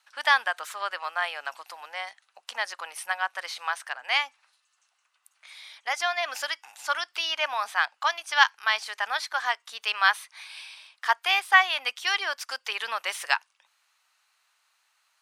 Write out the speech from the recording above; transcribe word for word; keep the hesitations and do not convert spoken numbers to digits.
普段だとそうでもないようなこともね、大きな事故につながったりしますからね。ラジオネームソル、ソルティーレモンさん、こんにちは。毎週楽しく聞いています。家庭菜園でキュウリを作っているのですが、